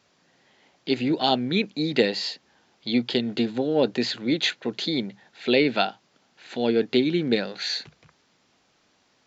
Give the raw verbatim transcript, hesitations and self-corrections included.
If you are meat eaters, you can devour this rich protein flavor for your daily meals.